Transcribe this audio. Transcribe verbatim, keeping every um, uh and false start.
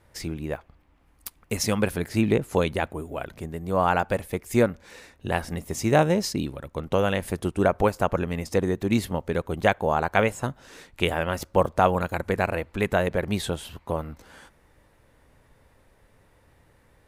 flexibilidad. Ese hombre flexible fue Jaco igual, que entendió a la perfección las necesidades y, bueno, con toda la infraestructura puesta por el Ministerio de Turismo, pero con Jaco a la cabeza, que además portaba una carpeta repleta de permisos con